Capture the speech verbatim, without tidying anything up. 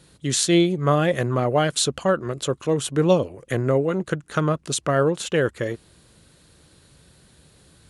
You see, my and my wife's apartments are close below, and no one could come up the spiral staircase.